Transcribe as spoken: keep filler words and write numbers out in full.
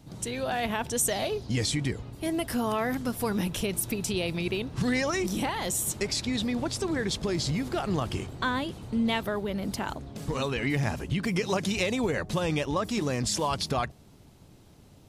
Do I have to say? Yes, you do. In the car before my kids' P T A meeting. Really? Yes. Excuse me, what's the weirdest place you've gotten lucky? I never win and tell. Well, there you have it. You can get lucky anywhere, playing at Lucky Land Slots dot com.